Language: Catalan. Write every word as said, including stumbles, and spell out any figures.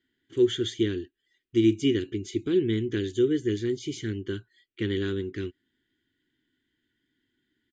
Fou social, dirigida principalment als joves dels anys seixanta que anhelaven canvi.